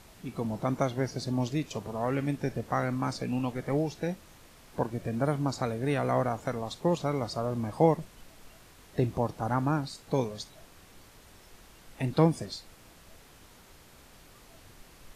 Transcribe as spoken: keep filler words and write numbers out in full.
y como tantas veces hemos dicho, probablemente te paguen más en uno que te guste, porque tendrás más alegría a la hora de hacer las cosas, las harás mejor, te importará más todo esto. Entonces,